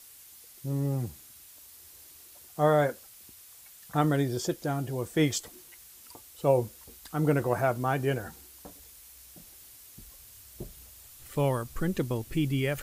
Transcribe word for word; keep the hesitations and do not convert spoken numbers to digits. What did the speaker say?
Mm. All right, I'm ready to sit down to a feast. So I'm going to go have my dinner. For printable P D F